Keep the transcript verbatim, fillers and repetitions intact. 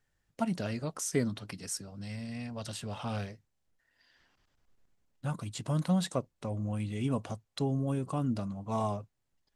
ぱり大学生の時ですよね。私は、はい。なんか一番楽しかった思い出、今パッと思い浮かんだのが、